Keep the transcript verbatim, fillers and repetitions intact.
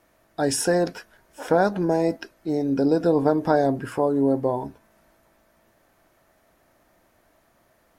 I sailed third mate in The Little Vampire before you were born.